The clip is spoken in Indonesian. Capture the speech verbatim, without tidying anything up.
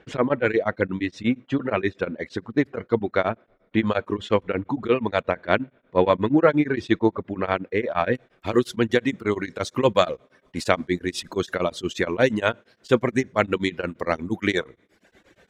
Bersama dari akademisi, jurnalis, dan eksekutif terkemuka di Microsoft dan Google mengatakan bahwa mengurangi risiko kepunahan A I harus menjadi prioritas global, di samping risiko skala sosial lainnya seperti pandemi dan perang nuklir.